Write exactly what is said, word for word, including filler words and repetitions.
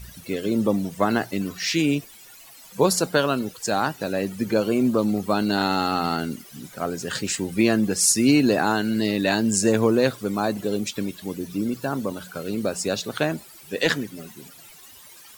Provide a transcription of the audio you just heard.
אתגרים במובן האנושי, בוא ספר לנו קצת על האתגרים במובן ה... נקרא לזה חישובי הנדסי, לאן, לאן זה הולך ומה האתגרים שאתם מתמודדים איתם במחקרים, בעשייה שלכם, ואיך מתמודדים.